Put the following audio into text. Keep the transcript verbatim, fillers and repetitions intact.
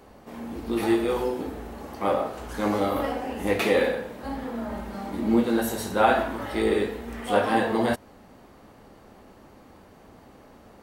Inclusive, eu, a Câmara requer muita necessidade, porque já que a gente não recebe